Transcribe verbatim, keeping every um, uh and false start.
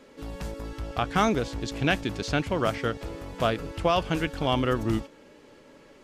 Arkangelsk is connected to central Russia by the twelve hundred kilometer route